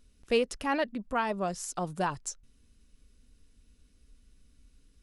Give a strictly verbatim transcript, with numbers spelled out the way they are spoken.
Fate cannot deprive us of that.